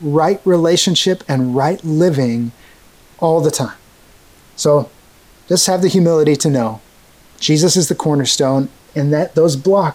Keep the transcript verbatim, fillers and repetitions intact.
right relationship and right living all the time. So just have the humility to know Jesus is the cornerstone, and that those blocks